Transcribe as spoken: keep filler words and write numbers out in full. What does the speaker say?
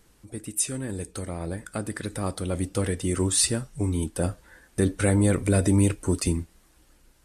La competizione elettorale ha decretato la vittoria di Russia Unita del premier Vladimir Putin.